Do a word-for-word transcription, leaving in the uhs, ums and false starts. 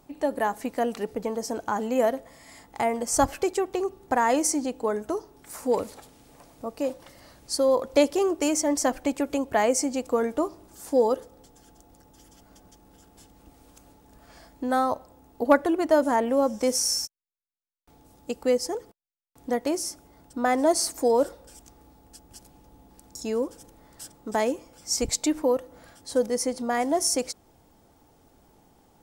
the graphical representation earlier, and substituting price is equal to four. Okay. So, taking this and substituting price is equal to four. Now, what will be the value of this equation? That is minus four q by sixty-four. So, this is minus six